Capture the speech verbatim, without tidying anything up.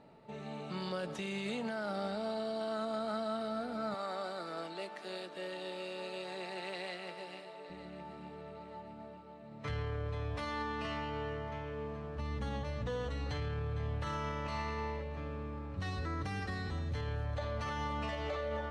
Medina लिख दे।